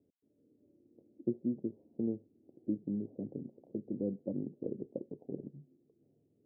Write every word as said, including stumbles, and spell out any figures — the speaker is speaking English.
If you just finished speaking the sentence, click the red button below to stop recording.